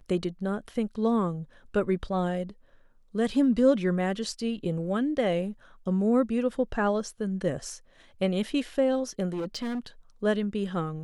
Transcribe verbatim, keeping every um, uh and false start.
They did not think long, but replied, "Let him build, your majesty, in one day a more beautiful palace than this, and if he fails in the attempt, let him be hung."